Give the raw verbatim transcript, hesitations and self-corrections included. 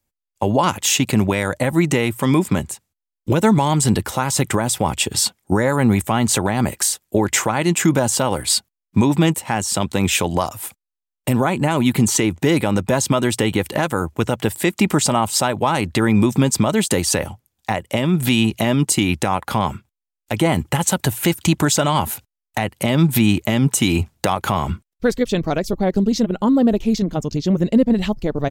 a watch she can wear every day for movement. Whether mom's into classic dress watches, rare and refined ceramics, or tried and true bestsellers, Movement has something she'll love. And right now you can save big on the best Mother's Day gift ever with up to fifty percent off site-wide during Movement's Mother's Day sale at M V M T dot com. Again, that's up to fifty percent off at M V M T dot com. Prescription products require completion of an online medication consultation with an independent healthcare provider.